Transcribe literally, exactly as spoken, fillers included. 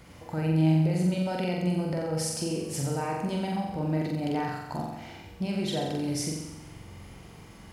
Pokojne, bez mimoriadnych udalostí, zvládneme ho pomerne ľahko. Nevyžaduje si